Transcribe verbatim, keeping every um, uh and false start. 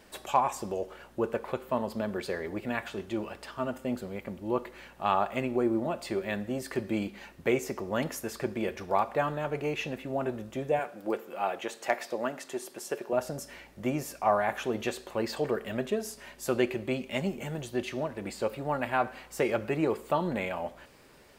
It's possible with the ClickFunnels members area. We can actually do a ton of things, and we can look uh, any way we want to. And these could be basic links. This could be a drop-down navigation if you wanted to do that with uh, just text links to specific lessons. These are actually just placeholder images, so they could be any image that you want it to be. So if you wanted to have, say, a video thumbnail